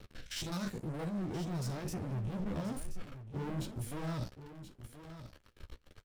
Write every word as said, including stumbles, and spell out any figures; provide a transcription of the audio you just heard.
schlag random irgendeine Seite in der Bibel auf und wer